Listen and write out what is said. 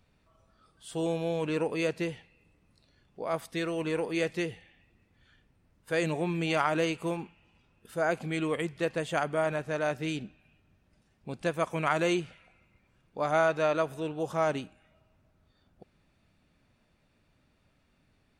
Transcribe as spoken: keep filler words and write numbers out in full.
صوموا لرؤيته وأفطروا لرؤيته، فإن غمي عليكم فأكملوا عدة شعبان ثلاثين. متفق عليه، وهذا لفظ البخاري.